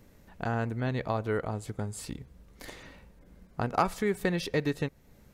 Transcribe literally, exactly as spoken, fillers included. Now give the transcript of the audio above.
and many other, as you can see. And after you finish editing